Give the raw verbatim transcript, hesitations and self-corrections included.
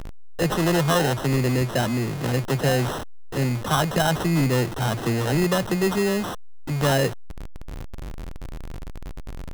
it's a little harder for me to make that move, right? Because in podcasting, you don't have to. I mean, that's the business, but